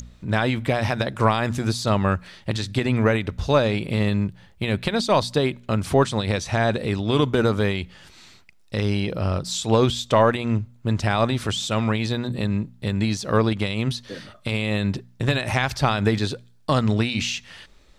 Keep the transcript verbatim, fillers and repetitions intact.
now you've got had that grind through the summer and just getting ready to play. And, you know, Kennesaw State, unfortunately, has had a little bit of a a uh, slow starting mentality for some reason in, in these early games. Yeah. And, and then at halftime, they just unleash.